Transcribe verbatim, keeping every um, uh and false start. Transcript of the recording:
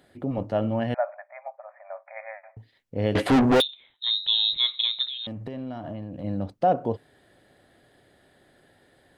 como tal no es el atletismo, pero sino que es el fútbol en, la- en, en los tacos.